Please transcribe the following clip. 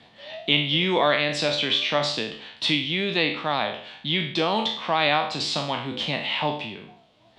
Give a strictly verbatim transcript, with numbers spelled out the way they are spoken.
In you our ancestors trusted. To you they cried. You don't cry out to someone who can't help you.